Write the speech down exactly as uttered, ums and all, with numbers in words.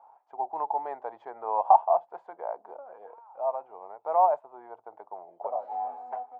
Se qualcuno commenta dicendo ah, ah stesse gag, eh, ha ragione, però è stato divertente comunque.